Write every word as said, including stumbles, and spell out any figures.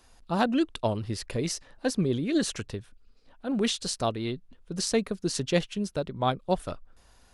I had looked on his case as merely illustrative, and wished to study it for the sake of the suggestions that it might offer.